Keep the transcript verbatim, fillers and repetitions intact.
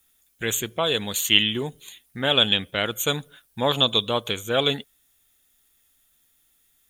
Присипаємо сіллю, меленим перцем, можна додати зелень